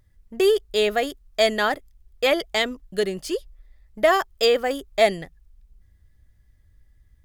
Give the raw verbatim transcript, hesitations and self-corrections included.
DAY NR LM గురించి DAY ఎన్.